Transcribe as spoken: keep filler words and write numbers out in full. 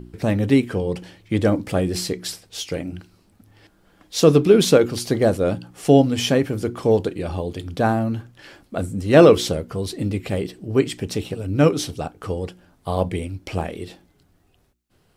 Playing a D chord, you don't play the sixth string. So the blue circles together form the shape of the chord that you're holding down, and the yellow circles indicate which particular notes of that chord are being played.